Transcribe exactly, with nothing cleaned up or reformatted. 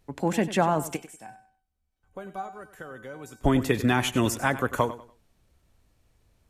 Reporter Giles Dexter. When Barbara Kuriger was appointed National's agriculture...